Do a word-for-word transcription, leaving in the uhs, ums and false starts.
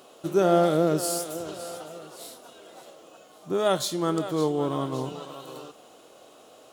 دست ببخشی منو تو رو قرآنو